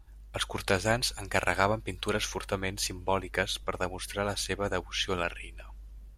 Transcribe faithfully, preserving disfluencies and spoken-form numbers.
Els cortesans encarregaven pintures fortament simbòliques per demostrar la seva devoció a la reina.